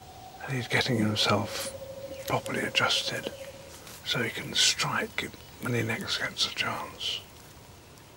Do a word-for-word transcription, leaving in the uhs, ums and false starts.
And he's getting himself properly adjusted so he can strike when he next gets a chance.